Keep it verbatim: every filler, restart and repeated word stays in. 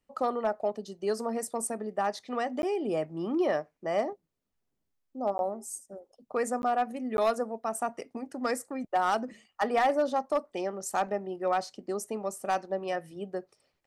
colocando na conta de Deus uma responsabilidade que não é dele, é minha, né? Nossa, que coisa maravilhosa. Eu vou passar a ter muito mais cuidado. Aliás, eu já tô tendo, sabe, amiga? Eu acho que Deus tem mostrado na minha vida.